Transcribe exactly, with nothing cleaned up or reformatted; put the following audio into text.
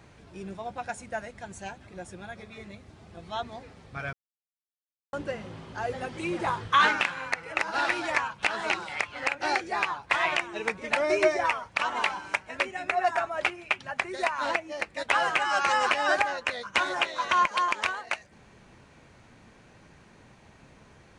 Y nos vamos para casita a descansar, que la semana que viene nos vamos. Maravilla. ¿Dónde? ¡Ay, Plantilla! ¡Ay, qué maravilla! ¡Ay, qué maravilla! ¡Ay, el veintinueve! ¡Ay, el veintinueve estamos allí! ¡Plantilla! ¡Ay, qué maravilla!